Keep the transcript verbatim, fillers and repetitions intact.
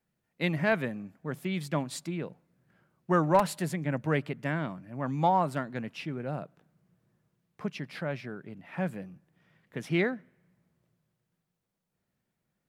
In heaven, where thieves don't steal, where rust isn't going to break it down, and where moths aren't going to chew it up. Put your treasure in heaven, because here,